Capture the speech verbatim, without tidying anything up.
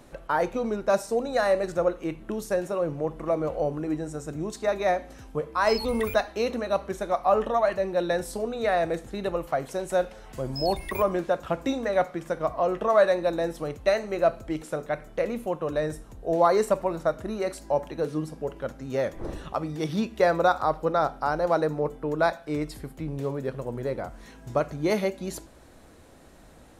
I Q मिलता है Soni I am x double eight to sensor, वही मोटोरोला में ओमनीविजन सेंसर यूज किया गया है। वही आई क्यू मिलता है एट मेगापिक्सल का ultra wide angle lens, Soni I am x three five five sensor. वही मोटोरोला मिलता है थर्टीन मेगापिक्सल का अल्ट्रा वाइड एंगल लेंस, वही टेन मेगापिक्सल का telephoto lens, O I S support के साथ three x optical zoom support करती है। अब यही कैमरा आपको ना आने वाले मोटोरोला एज फिफ्टी नियो में देखने को मिलेगा, बट यह है कि इस